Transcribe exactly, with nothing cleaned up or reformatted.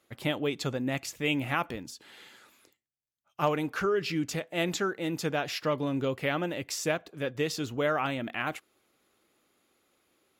I can't wait till the next thing happens. I would encourage you to enter into that struggle and go, okay, I'm going to accept that this is where I am at.